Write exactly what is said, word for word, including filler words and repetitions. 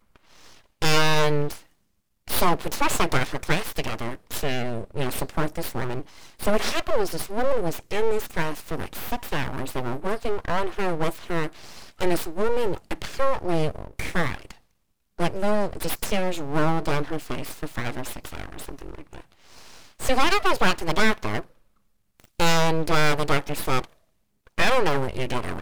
And so Patricia got her class together to, you know, support this woman. So what happened was this woman was in this class for like six hours. They were working on her, with her, and this woman apparently cried. Like little, just tears rolled down her face for five or six hours, something like that. So Ryder goes back to the doctor, and uh, the doctor said, I don't know what you did,